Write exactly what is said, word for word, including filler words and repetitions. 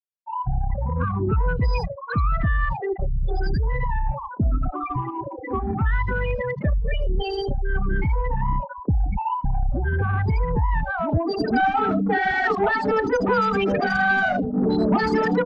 Why don't you pull me close? Why don't you